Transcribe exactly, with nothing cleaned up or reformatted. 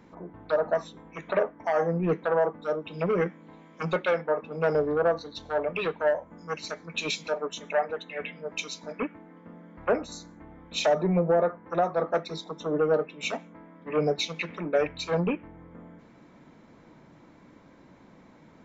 దరఖాస్తు ఎక్కడ ఆగింది, ఎక్కడ వరకు జరుగుతున్నది, ఎంత టైం పడుతుంది అనే వివరాలు తెలుసుకోవాలంటే ఈ యొక్క మీరు సబ్మిట్ చేసిన తర్వాత ట్రాన్సాక్షన్ ఐడి నోట్ చేసుకోండి. ఫ్రెండ్స్, షాదీ ముబారక్ ఎలా దరఖాస్తు చేసుకోవచ్చు వీడియో ద్వారా చూసాం. వీడియో నచ్చినట్లయితే లైక్ చేయండి.